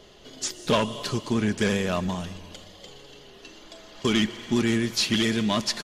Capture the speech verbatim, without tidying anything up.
স্তব্ধ করে দেয় আমায় ফরিদপুরের ঝিলের মাঝখানে